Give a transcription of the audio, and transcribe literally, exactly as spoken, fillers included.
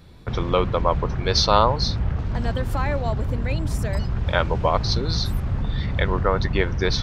To load them up with missiles. Another firewall within range, sir. Ammo boxes. And we're going to give this